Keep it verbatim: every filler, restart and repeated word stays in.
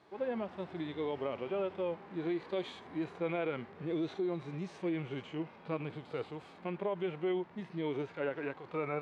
Bo to nie ma sensu nikogo obrażać, ale to jeżeli ktoś jest trenerem, nie uzyskując nic w swoim życiu, żadnych sukcesów, pan Probierz był, nic nie uzyska jako, jako trener.